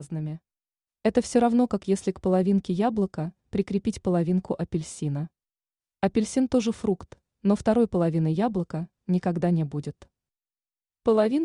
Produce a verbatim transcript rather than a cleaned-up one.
разными. Это все равно, как если к половинке яблока прикрепить половинку апельсина. Апельсин тоже фрукт, но второй половины яблока никогда не будет. Половинка